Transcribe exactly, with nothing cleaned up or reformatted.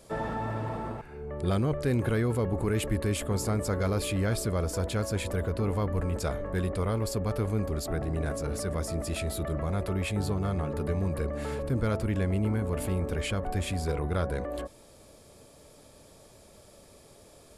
La noapte, în Craiova, București, Pitești, Constanța, Galați și Iași se va lăsa ceață și trecător va bornița. Pe litoral o să bată vântul spre dimineață. Se va simți și în sudul Banatului și în zona înaltă de munte. Temperaturile minime vor fi între șapte și zero grade.